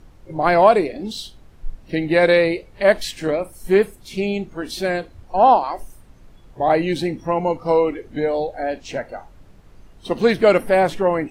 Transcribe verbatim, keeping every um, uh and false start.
my audience can get a extra fifteen percent off by using promo code BILL at checkout. So please go to fast growing